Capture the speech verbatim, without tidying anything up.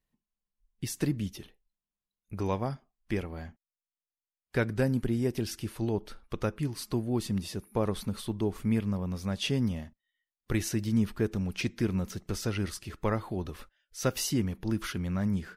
Истребитель. Глава первая. Когда неприятельский флот потопил сто восемьдесят парусных судов мирного назначения, присоединив к этому четырнадцать пассажирских пароходов со всеми плывшими на них